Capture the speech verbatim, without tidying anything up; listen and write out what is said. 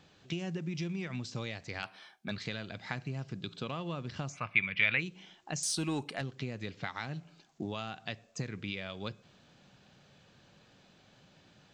قيادة بجميع مستوياتها من خلال أبحاثها في الدكتوراه وبخاصة في مجالي السلوك القيادي الفعال والتربية والتربية